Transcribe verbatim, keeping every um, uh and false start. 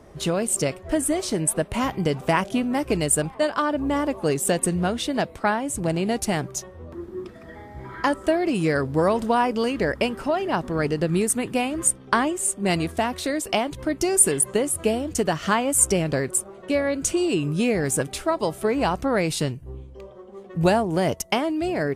Joystick positions the patented vacuum mechanism that automatically sets in motion a prize-winning attempt. A thirty-year worldwide leader in coin-operated amusement games, ICE manufactures and produces this game to the highest standards, guaranteeing years of trouble-free operation. Well lit and mirrored,